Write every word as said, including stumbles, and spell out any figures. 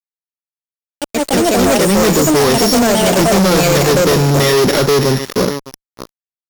Having a divorce, people have never been married other than for